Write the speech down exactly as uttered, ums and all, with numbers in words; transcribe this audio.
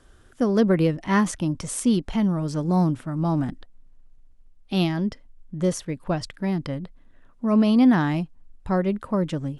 the liberty of asking to see Penrose alone for a moment. And, this request granted, Romayne and I parted cordially.